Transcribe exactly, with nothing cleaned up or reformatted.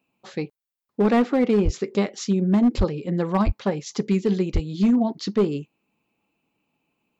Whatever it is that gets you mentally in the right place to be the leader you want to be.